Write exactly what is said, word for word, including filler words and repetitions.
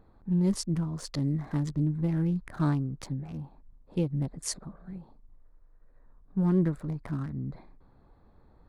Miss Dalston has been very kind to me, he admitted slowly. Wonderfully kind.